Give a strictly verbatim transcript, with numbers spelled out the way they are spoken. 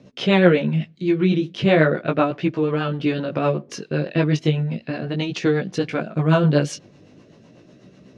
caring, you really care about people around you and about uh, everything, uh, the nature, et cetera, around us.